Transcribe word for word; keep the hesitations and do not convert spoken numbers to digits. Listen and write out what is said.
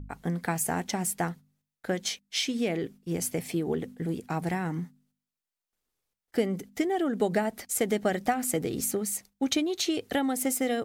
în casa aceasta, căci și el este fiul lui Avraam. Când tânărul bogat se depărtase de Isus, ucenicii rămăseseră